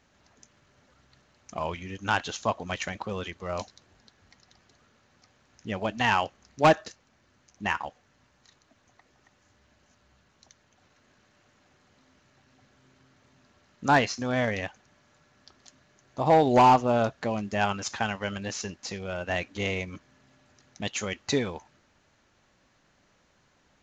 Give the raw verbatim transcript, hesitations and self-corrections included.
Oh, you did not just fuck with my tranquility, bro. Yeah, what now? What now? Nice, new area. The whole lava going down is kind of reminiscent to uh, that game, Metroid two.